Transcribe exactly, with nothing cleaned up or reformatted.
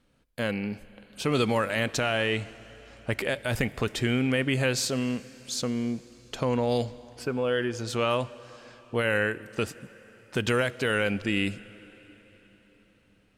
and some of the more anti, like I think Platoon maybe has some some tonal similarities as well, where the the director and the